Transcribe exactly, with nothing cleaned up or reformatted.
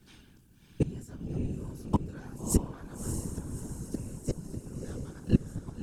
Ella se abrió su otra semana más.